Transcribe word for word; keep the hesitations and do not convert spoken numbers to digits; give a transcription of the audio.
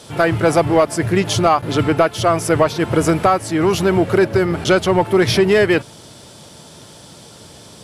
Ta impreza była cykliczna, żeby dać szansę właśnie prezentacji, różnym ukrytym rzeczom, o których się nie wie.